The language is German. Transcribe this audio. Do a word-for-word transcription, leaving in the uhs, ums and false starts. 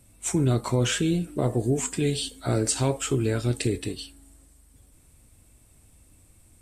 Funakoshi war beruflich als Hauptschullehrer tätig.